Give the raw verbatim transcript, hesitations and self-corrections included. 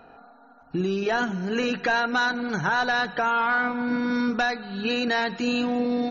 لِيَهْلِكَ مَنْ هَلَكَ عَنْ بَيِّنَةٍ